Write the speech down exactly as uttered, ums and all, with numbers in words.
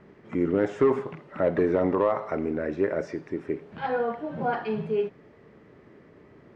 urbain, sauf à des endroits aménagés à cet effet. Alors pourquoi interdire